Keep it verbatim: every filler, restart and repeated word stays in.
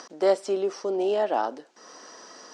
desillusionerad,